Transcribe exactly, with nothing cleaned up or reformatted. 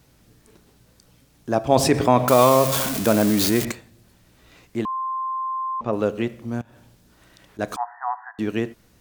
La pensée prend corps dans la musique, et la par le rythme, la conscience du rythme